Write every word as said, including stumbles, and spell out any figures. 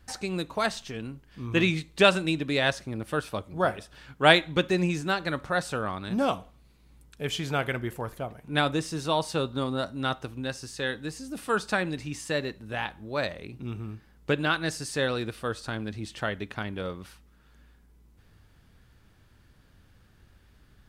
asking the question mm-hmm. that he doesn't need to be asking in the first fucking right. place. Right? But then he's not going to press her on it. No. If she's not going to be forthcoming. Now, this is also no, not, not the necessary... This is the first time that he said it that way, mm-hmm. but not necessarily the first time that he's tried to kind of...